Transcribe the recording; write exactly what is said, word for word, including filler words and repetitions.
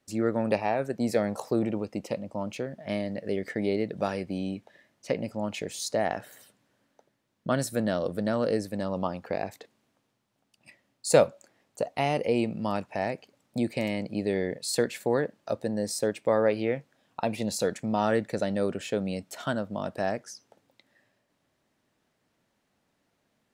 you are going to have. These are included with the Technic Launcher, and they are created by the Technic Launcher staff, minus vanilla. Vanilla is vanilla Minecraft. So, to add a mod pack, you can either search for it up in this search bar right here. I'm just going to search modded because I know it'll show me a ton of mod packs.